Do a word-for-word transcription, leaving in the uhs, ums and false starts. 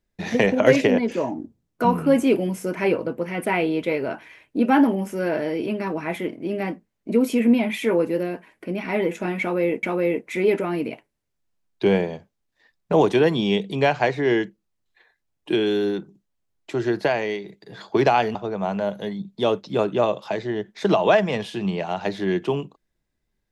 就除非是而且那种高科嗯。技公司，他有的不太在意这个。一般的公司，呃应该我还是应该，尤其是面试，我觉得肯定还是得穿稍微稍微职业装一点。对，那我觉得你应该还是，呃，就是在回答人会干嘛呢？呃，要要要，还是是老外面试你啊，还是中